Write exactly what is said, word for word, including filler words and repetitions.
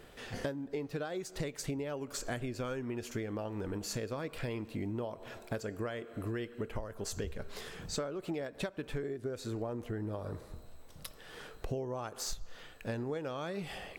And in today's text, he now looks at his own ministry among them and says, I came to you not as a great Greek rhetorical speaker. So looking at chapter two, verses one through nine, Paul writes, And when I,